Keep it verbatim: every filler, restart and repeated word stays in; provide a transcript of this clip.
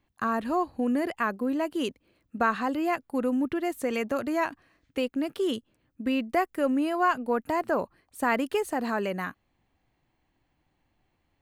ᱟᱨᱦᱚᱸ ᱦᱩᱱᱟᱹᱨ ᱟᱹᱜᱩᱭ ᱞᱟᱹᱜᱤᱫ ᱵᱟᱦᱟᱞ ᱨᱮᱭᱟᱜ ᱠᱩᱨᱩᱢᱩᱴᱩ ᱨᱮ ᱥᱮᱞᱮᱫᱚᱜ ᱨᱮᱭᱟᱜ ᱛᱟᱹᱠᱱᱤᱠᱤ ᱵᱤᱨᱫᱟᱹ ᱠᱟᱹᱢᱤᱭᱟᱹᱣᱟᱜ ᱜᱚᱴᱟ ᱫᱚ ᱥᱟᱹᱨᱤᱜᱮ ᱥᱟᱨᱦᱟᱣ ᱞᱮᱱᱟ ᱾